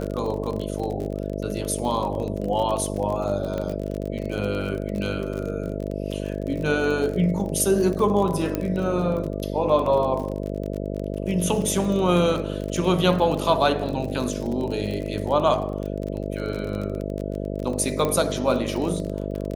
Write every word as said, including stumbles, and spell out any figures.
comme, comme il faut, c'est-à-dire soit un renvoi, soit euh, une, une, une, une coupe, comment dire, une, oh là là, une sanction, euh, tu reviens pas au travail pendant quinze jours et, et voilà. Donc, euh, donc c'est comme ça que je vois les choses.